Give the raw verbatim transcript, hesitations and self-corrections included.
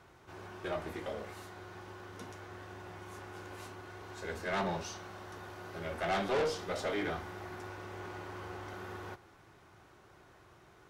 del amplificador. Seleccionamos en el canal dos la salida